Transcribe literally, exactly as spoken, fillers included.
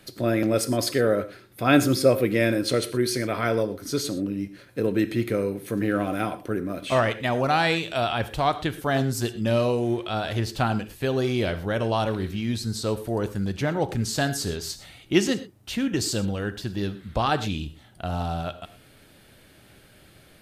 is playing and Les Mosquera finds himself again and starts producing at a high level consistently, it'll be Pico from here on out, pretty much. All right. Now, when I uh, I've talked to friends that know uh, his time at Philly, I've read a lot of reviews and so forth, and the general consensus isn't too dissimilar to the Badji uh